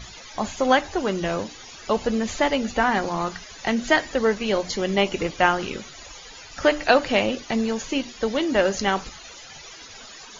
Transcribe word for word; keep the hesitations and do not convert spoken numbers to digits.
I'll select the window, open the Settings dialog, and set the reveal to a negative value. Click OK and you'll see that the windows now